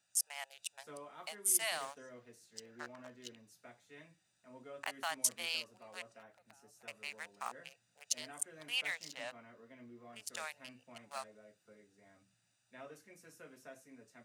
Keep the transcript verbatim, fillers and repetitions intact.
management, So and after we take a sales thorough history, we want to do an department. inspection, and we'll go I through some thought more today details we about would what talk that about consists my of a favorite little later. topic, which And is after the inspection leadership. component, we're going to move on Please to our join me in ten-point welcoming. diabetic foot exam. Now, this consists of assessing the temperature